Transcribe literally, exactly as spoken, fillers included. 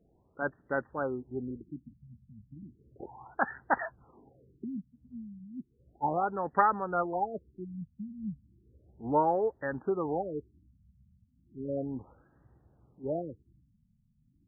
That's that's why you need to keep it. I had no problem on that last one. Low and to the right. And, yeah.